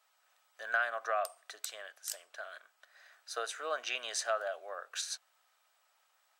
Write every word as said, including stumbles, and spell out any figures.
the nine will drop to ten at the same time. So it's real ingenious how that works.